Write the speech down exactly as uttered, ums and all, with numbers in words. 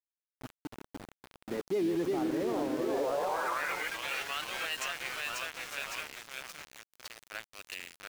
¿De qué vives marreo? Me mando un mensaje, mensaje, mensaje, mensaje. Franco, te...